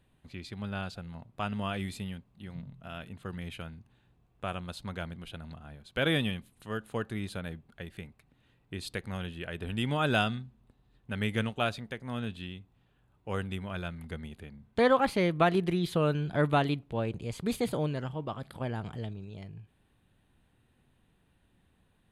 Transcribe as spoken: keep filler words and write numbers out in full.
Magsisimula, saan mo, paano mo ayusin yung, yung uh, information para mas magamit mo siya ng maayos. Pero yun yun, for, fourth reason, I, I think, is technology. Either hindi mo alam na may ganong klaseng technology or hindi mo alam gamitin. Pero kasi, valid reason or valid point is, business owner ako, bakit ko kailangan alamin yan?